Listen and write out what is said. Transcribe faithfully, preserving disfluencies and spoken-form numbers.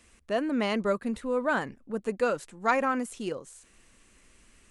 Then the man broke into a run, with the ghost right on his heels.